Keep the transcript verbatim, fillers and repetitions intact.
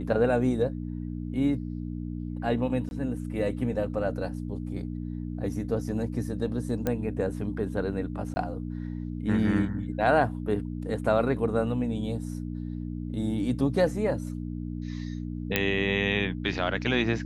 mitad de la vida, y hay momentos en los que hay que mirar para atrás, porque hay situaciones que se te presentan que te hacen pensar en el pasado. Y, uh-huh. y nada, pues, estaba recordando mi niñez. ¿Y, y tú qué hacías? Eh, pues ahora que lo dices,